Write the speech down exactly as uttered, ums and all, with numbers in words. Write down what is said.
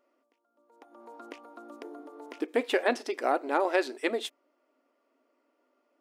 The picture entity card now has an image